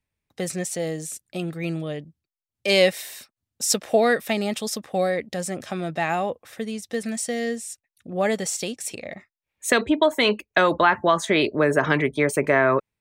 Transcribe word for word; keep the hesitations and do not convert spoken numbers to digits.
businesses in Greenwood. If support, financial support doesn't come about for these businesses, what are the stakes here? So people think, oh, Black Wall Street was one hundred years ago.